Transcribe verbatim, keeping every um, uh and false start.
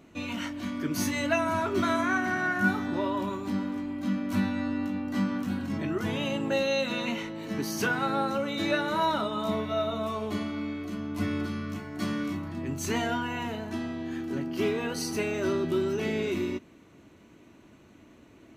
Comme c'est la marron and read me the story of love and tell it like you still believe.